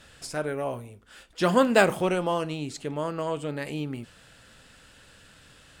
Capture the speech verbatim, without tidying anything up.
سر راهیم، جهان در خور ما نیست که ما ناز و نعیمیم.